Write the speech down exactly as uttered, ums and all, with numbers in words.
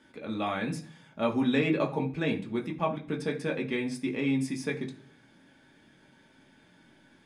Alliance, uh, who laid a complaint with the Public Protector against the A N C Secretary.